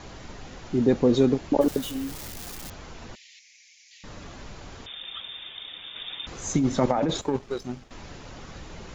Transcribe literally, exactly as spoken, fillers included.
E depois eu dou uma olhadinha. Sim, são vários corpos, né?